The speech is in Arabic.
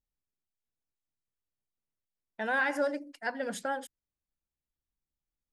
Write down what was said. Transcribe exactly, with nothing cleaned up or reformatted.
يعني انا عايزه اقول لك قبل ما اشتغل